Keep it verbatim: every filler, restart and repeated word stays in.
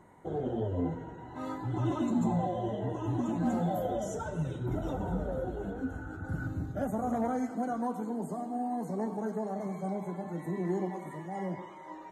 Esa raza por ahí, buenas noches, ¿cómo estamos? Saludos por ahí toda la raza esta noche, parte del seguro de oro, más que salgado.